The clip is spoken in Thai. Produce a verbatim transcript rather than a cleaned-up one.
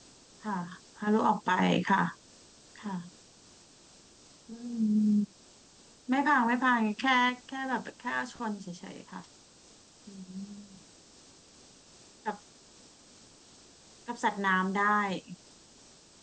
ค่ะพาลูกออกไปค่ะค่ะอืมไม่พังไม่พังแค่แค่แบบแค่ชนเฉยๆค่ะอืมกับกับสัตว์น้ำได้